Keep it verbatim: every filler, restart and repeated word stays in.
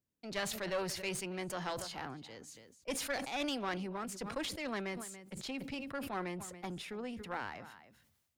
just for those facing mental health challenges. It's for anyone who wants to push their limits, achieve peak performance, and truly thrive.